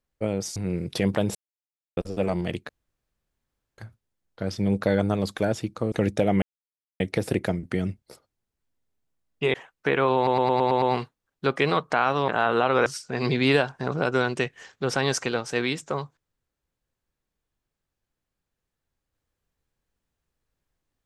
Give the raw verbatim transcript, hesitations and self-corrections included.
Pues mm, siempre han sido de la América. Casi nunca ganan los clásicos. Que ahorita el América es tricampeón. Bien, pero lo que he notado a lo largo de en mi vida, o sea, durante los años que los he visto,